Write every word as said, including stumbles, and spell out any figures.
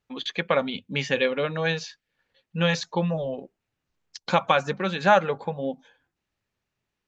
Es que para mí, mi cerebro no es, no es como capaz de procesarlo, como